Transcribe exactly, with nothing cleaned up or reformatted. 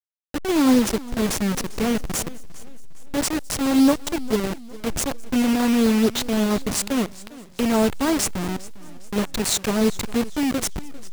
knowledge of persons of delicacies possess so much of worth except in the manner in which they are bestowed. In our advice then, let us strive to give them this